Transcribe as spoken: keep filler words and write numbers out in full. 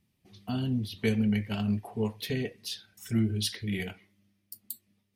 And Bernie McGann Quartet through his career.